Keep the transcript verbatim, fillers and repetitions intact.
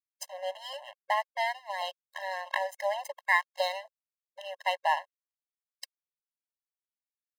opportunity back then. Like, um, I was going to Crafton, the new Pipa,